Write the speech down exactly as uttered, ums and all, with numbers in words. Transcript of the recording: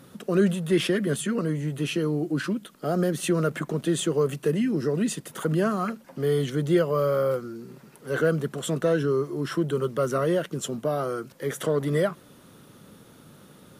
On a eu du déchet, bien sûr, on a eu du déchet au, au shoot, hein, même si on a pu compter sur euh, Vitaly. Aujourd'hui, c'était très bien, hein, mais je veux dire, euh, il y a quand même des pourcentages euh, au shoot de notre base arrière qui ne sont pas euh, extraordinaires.